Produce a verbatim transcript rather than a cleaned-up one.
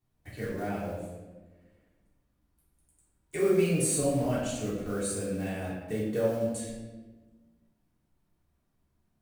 I care Ralph. It would mean so much to a person that they don't